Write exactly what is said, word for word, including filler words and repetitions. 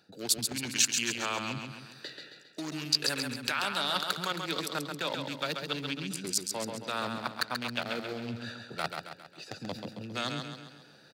großen Bühne gespielt haben. Und ähm, danach kümmern wir uns dann wieder um die weiteren Releases von unserem Upcoming-Album oder ich sag mal von unserem